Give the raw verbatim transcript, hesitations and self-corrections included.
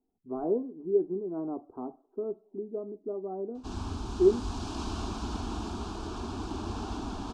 weil wir sind in einer Pass-First-Liga mittlerweile und